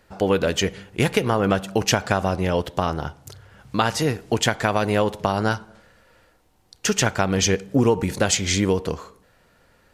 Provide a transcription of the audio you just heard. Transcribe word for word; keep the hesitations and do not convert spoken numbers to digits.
povedať, že jaké máme mať očakávania od Pána. Máte očakávania od Pána? Čo čakáme, že urobí v našich životoch?